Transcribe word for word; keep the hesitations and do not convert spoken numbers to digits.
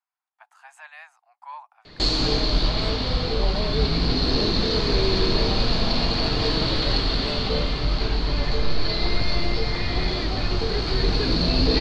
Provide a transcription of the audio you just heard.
Pas très à l'aise encore avec...